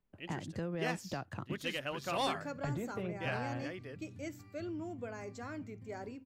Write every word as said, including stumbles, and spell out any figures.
at go rails dot com. Did you take a helicopter? खबरां सामने आ रही हैं कि इस फिल्म ਨੂੰ ਬਣਾਏ ਜਾਣ ਦੀ ਤਿਆਰੀ